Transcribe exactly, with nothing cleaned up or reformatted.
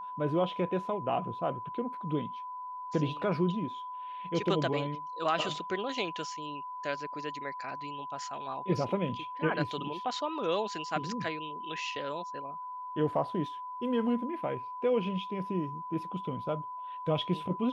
mas eu acho que é até saudável, sabe? Porque eu não fico doente. Acredito Sim. que ajude isso. Eu tipo, tomo eu também, banho, eu acho sabe? super nojento, assim, trazer coisa de mercado e não passar um álcool. Exatamente. Assim, porque, cara, eu, isso, todo isso. mundo passou a mão, você não sabe Sim. se caiu no, no chão, sei lá. Eu faço isso. E minha mãe também faz. Até hoje a gente tem esse, esse costume, sabe? Então acho que isso foi positivo.